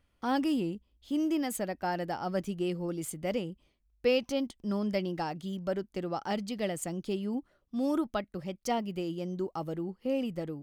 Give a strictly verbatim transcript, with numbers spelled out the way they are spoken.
ಹಾಗೆಯೇ ಹಿಂದಿನ ಸರಕಾರದ ಅವಧಿಗೆ ಹೋಲಿಸಿದರೆ ಪೇಟೆಂಟ್ ನೋಂದಣಿಗಾಗಿ ಬರುತ್ತಿರುವ ಅರ್ಜಿಗಳ ಸಂಖ್ಯೆಯೂ ಮೂರು ಪಟ್ಟು ಹೆಚ್ಚಾಗಿದೆ ಎಂದು ಅವರು ಹೇಳಿದರು.